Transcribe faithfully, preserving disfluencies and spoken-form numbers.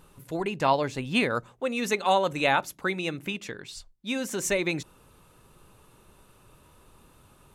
forty dollars a year when using all of the app's premium features. Use the savings